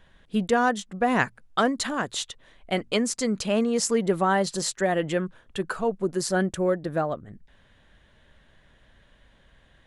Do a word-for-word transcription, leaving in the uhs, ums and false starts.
He dodged back, untouched, and instantaneously devised a stratagem to cope with this untoward development.